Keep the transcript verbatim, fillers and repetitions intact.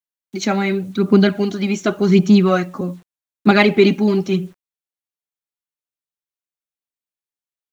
diciamo in, dal punto di vista positivo, ecco, magari per i punti.